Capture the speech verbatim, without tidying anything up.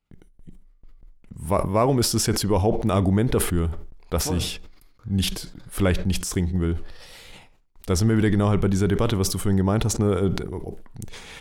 wa- warum ist das jetzt überhaupt ein Argument dafür, dass Voll. ich nicht, vielleicht nichts trinken will? Da sind wir wieder genau halt bei dieser Debatte, was du vorhin gemeint hast. Ne?